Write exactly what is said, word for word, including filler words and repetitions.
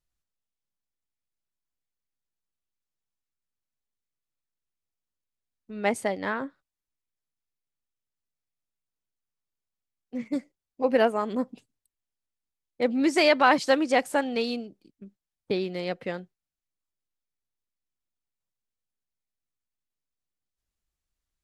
Mesela bu biraz anlam. Ya müzeye başlamayacaksan neyin şeyini yapıyorsun?